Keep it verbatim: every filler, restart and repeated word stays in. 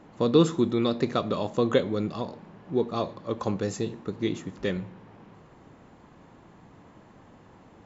for those who do not take up the offer, Grab will out work out a compensation package with them